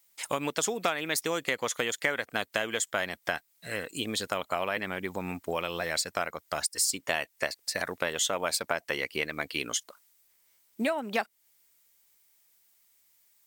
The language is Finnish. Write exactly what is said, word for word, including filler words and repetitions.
On, mutta suunta on ilmeisesti oikea, koska jos käyrät näyttää ylöspäin, että ihmiset alkaa olla enemmän ydinvoiman puolella ja se tarkoittaa sitten sitä, että sehän rupeaa jossain vaiheessa päättäjiäkin enemmän kiinnostaa. Joo, ja